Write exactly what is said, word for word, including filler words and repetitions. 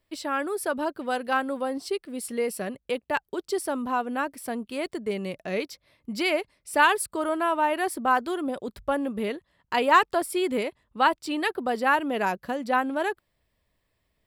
विषाणुसभक वर्गानुवंशिक विश्लेषण एकटा उच्च सम्भावनाक सङ्केत देने अछि जे सार्स कोरोनावायरस बादुरमे उत्पन्न भेल आ या तँ सीधे वा चीनक बजारमे राखल जानवरक।